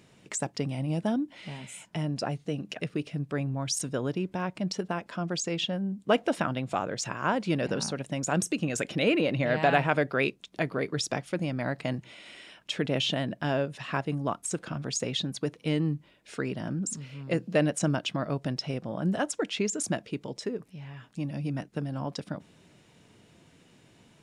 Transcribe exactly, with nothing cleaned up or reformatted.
accepting any of them. Yes. And I think if we can bring more civility back into that conversation, like the Founding Fathers had, you know, yeah. those sort of things. I'm speaking as a Canadian here, yeah. but I have a great, a great respect for the American tradition of having lots of conversations within freedoms. Mm-hmm. It, then it's a much more open table. And that's where Jesus met people too. Yeah. You know, he met them in all different